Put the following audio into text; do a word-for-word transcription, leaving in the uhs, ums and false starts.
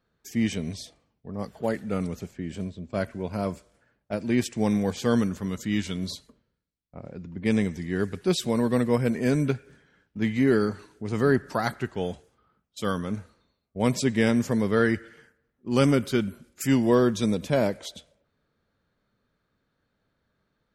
Ephesians. We're not quite done with Ephesians. In fact, we'll have at least one more sermon from Ephesians uh, at the beginning of the year. But this one, we're going to go ahead and end the year with a very practical sermon. Once again, from a very limited few words in the text.